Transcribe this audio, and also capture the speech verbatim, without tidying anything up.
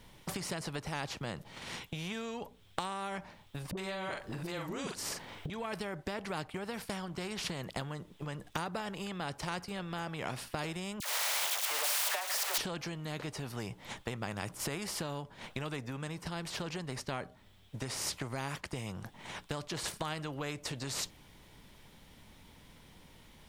healthy sense of attachment. You are their their roots. You are their bedrock. You're their foundation. And when, when Abba and Ima, Tati and Mami are fighting, it affects the children negatively. They might not say so. You know, they do many times, children. They start distracting. They'll just find a way to distract